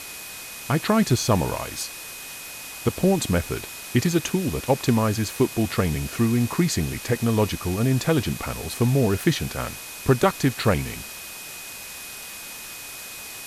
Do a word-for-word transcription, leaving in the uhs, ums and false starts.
I try to summarize. The Paunce method. It is a tool that optimizes football training through increasingly technological and intelligent panels for more efficient and productive training.